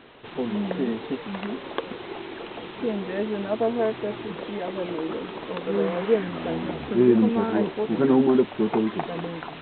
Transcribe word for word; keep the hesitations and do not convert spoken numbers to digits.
Währenddessen aber hört, dass es die aber nicht. Also, wir haben dann.